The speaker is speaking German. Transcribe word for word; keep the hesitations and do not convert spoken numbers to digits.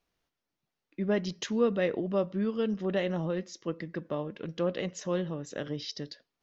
Über die Thur bei Oberbüren wurde eine Holzbrücke gebaut und dort ein Zollhaus errichtet.